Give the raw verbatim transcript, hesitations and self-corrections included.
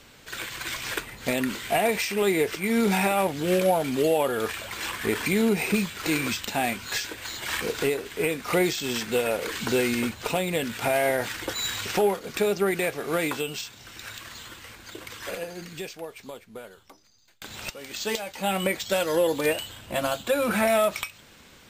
And actually, if you have warm water, if you heat these tanks, it increases the the cleaning power for two or three different reasons. It just works much better. So you see, I kind of mixed that a little bit, and I do have